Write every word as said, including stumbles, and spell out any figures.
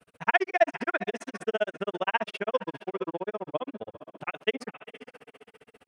How you guys doing? This is the, the last show before the Royal Rumble. Things are